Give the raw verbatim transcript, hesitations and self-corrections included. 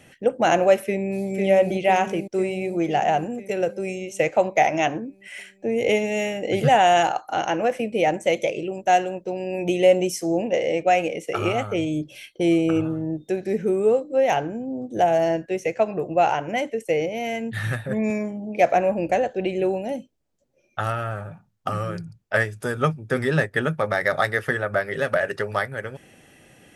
Lúc mà anh quay phim ờ, đi ra thì tôi quỳ lại ảnh kêu là tôi sẽ không cản ảnh. Tôi ê, ý là ờ, ảnh quay phim thì ảnh sẽ chạy lung ta lung tung đi lên đi xuống để quay nghệ sĩ á, À, thì thì à. tôi tôi hứa với ảnh là tôi sẽ không đụng vào ảnh ấy, tôi sẽ ừm, gặp anh Quang Hùng cái là tôi đi luôn ấy. À, ờ, ê, tôi lúc tôi nghĩ là cái lúc mà bà gặp anh cái phi là bà nghĩ là bà đã trúng mánh rồi đúng không?